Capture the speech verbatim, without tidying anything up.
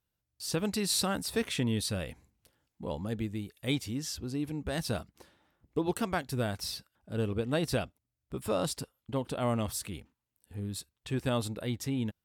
seventies science fiction, you say? Well, maybe the eighties was even better. But we'll come back to that a little bit later. But first, Doctor Aronofsky, whose two thousand eighteen